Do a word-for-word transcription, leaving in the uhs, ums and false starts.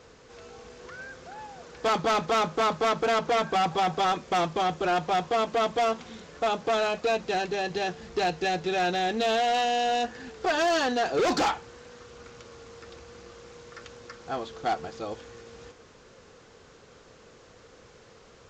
Oh god! I almost crapped myself.